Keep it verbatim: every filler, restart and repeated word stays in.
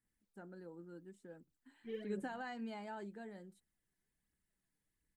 咱们留子就是这个在外面要一个人去